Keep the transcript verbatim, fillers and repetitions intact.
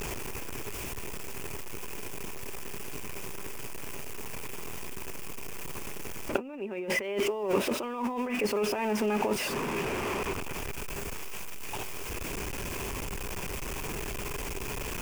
No, mijo, yo sé de todo. Esos son los hombres que solo saben hacer una cosa.